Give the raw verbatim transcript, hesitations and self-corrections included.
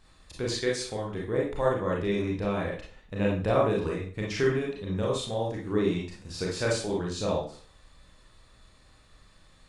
Biscuits formed a great part of our daily diet and undoubtedly contributed in no small degree to the successful result.